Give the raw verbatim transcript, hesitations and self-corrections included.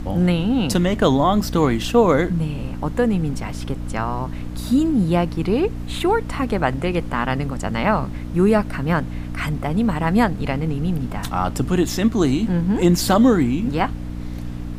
네. To make a long story short. 네, 어떤 의미인지 아시겠죠? 긴 이야기를 short하게 만들겠다라는 거잖아요. 요약하면, 간단히 말하면 이라는 의미입니다. Uh, to put it simply, mm-hmm. in summary. Yeah.